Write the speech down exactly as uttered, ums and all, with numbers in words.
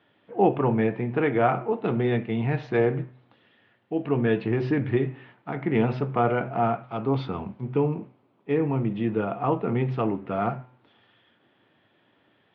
ou promete entregar, ou também a quem recebe, ou promete receber a criança para a adoção. Então, é uma medida altamente salutar,